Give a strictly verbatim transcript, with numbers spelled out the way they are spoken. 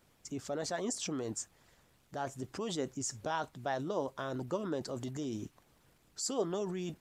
a financial instrument that the project is backed by law and government of the day. So no read